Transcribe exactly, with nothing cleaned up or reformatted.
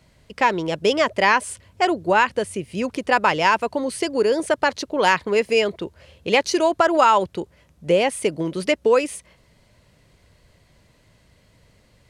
E caminha bem atrás era o guarda civil que trabalhava como segurança particular no evento. Ele atirou para o alto. Dez segundos depois,